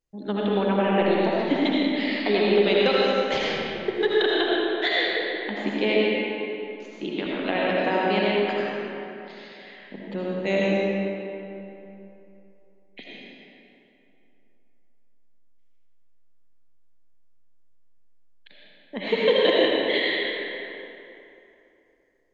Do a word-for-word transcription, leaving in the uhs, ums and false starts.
No me tomo una margarita. Ayer me tomé dos. Así que sí, mi amor, la verdad estaba bien loca. Entonces,